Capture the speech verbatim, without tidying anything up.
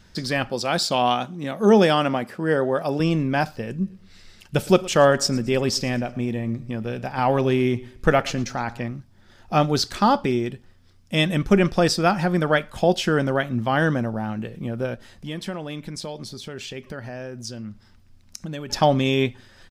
Examples I saw, you know, early on in my career were a lean method, the flip charts and the daily stand-up meeting, you know, the, the hourly production tracking, um, was copied and, and put in place without having the right culture and the right environment around it. You know, the, the internal lean consultants would sort of shake their heads and, and they would tell me,